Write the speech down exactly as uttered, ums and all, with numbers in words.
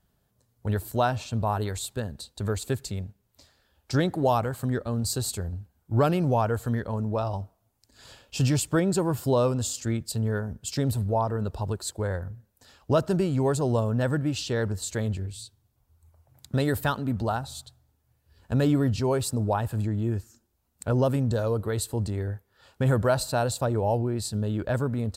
when your flesh and body are spent. To verse fifteen, drink water from your own cistern, running water from your own well. Should your springs overflow in the streets and your streams of water in the public square, let them be yours alone, never to be shared with strangers. May your fountain be blessed, and may you rejoice in the wife of your youth, a loving doe, a graceful deer. May her breast satisfy you always, and may you ever be in